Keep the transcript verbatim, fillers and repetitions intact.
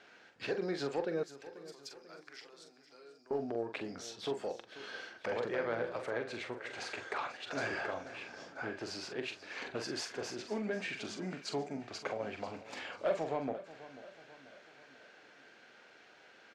Ich hätte mich sofort in der Situation angeschlossen. No more Kings. Sofort. Aber er verhält sich wirklich, das geht gar nicht. Das geht gar nicht. Nee, das ist echt, das ist, das ist unmenschlich, das ist ungezogen, das kann man nicht machen. Einfach weil man